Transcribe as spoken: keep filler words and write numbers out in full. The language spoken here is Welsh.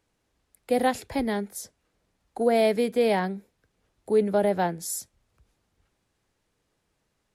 Gerallt Pennant, Gwefydd Eang, Gwynfor Evans.